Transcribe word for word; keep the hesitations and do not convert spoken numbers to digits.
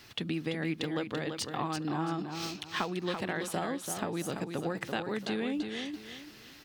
to be very, to be very deliberate, deliberate on uh, how we look how at we ourselves, look at ourselves, how we look how at we the look work at the that, work we're that we're doing. doing.